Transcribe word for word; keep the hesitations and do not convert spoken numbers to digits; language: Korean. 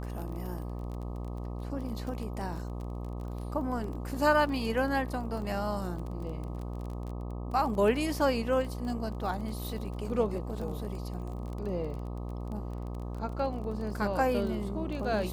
그러면 소린 소리다. 그러면 그 사람이 일어날 정도면 네. 막 멀리서 이루어지는 건 또 아닐 수도 있겠네요. 고정 소리처럼. 네. 어. 가까운 곳에서 가까이 있는 소리가